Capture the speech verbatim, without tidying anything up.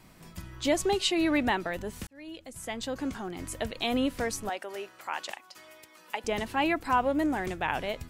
Just make sure you remember the three essential components of any first LEGO League project. Identify your problem and learn about it.